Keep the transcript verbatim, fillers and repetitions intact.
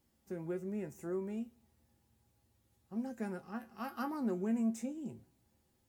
with me and through me, I'm not gonna, I, I, I'm on the winning team.